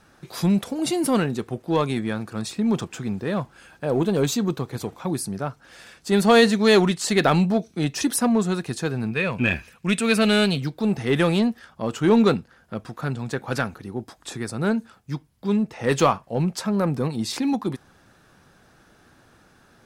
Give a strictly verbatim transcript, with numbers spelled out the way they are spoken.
군 통신선을 이제 복구하기 위한 그런 실무 접촉인데요. 오전 열 시부터 계속 하고 있습니다. 지금 서해지구에 우리 측의 남북 출입사무소에서 개최가 됐는데요. 네. 우리 쪽에서는 육군 대령인 조용근 북한 정책과장, 그리고 북측에서는 육군 대좌 엄창남 등 이 실무급이